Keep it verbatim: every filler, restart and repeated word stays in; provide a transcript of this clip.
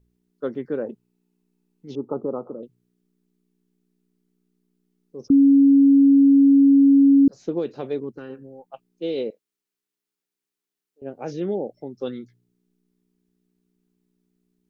かけくらい。じゅっかけらくらい。そうそう、すごい食べ応えもあって、なんか味も本当に